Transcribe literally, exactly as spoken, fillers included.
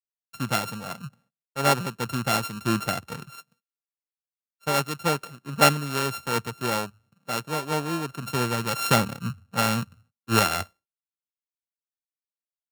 two thousand one. It never hit the two thousand two chapters. So like it took so many years for it to feel like what, what we would consider, I guess, shonen, right? Yeah.